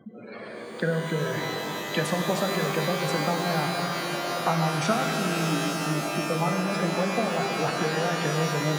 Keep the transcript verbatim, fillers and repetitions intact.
Creo que, que son cosas que, que tengo que sentarme a, a analizar y, y, y tomar en cuenta las, las prioridades que debo tener.